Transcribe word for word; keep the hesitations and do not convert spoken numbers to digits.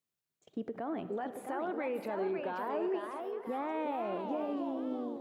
to keep it going. Let's celebrate each other, you guys. Yay! Yay!